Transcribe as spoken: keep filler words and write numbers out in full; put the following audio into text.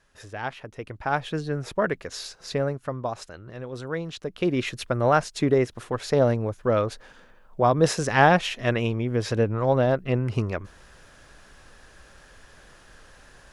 Zasch had taken passage in the Spartacus, sailing from Boston, and it was arranged that Katie should spend the last two days before sailing with Rose, while Missus Ashe and Amy visited an old aunt in Hingham.